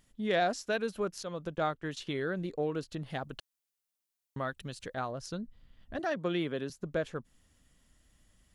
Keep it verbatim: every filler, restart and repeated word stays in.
Yes, that is what some of the doctors here in the oldest inhabitant remarked, Mister Allison, and I believe it is the better.